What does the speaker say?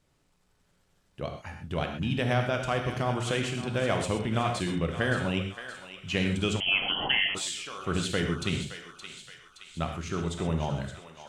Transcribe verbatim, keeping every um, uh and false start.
Do I, do I need to have that type of conversation today? I was hoping not to, but apparently James doesn't for his favorite team. Not for sure what's going on there.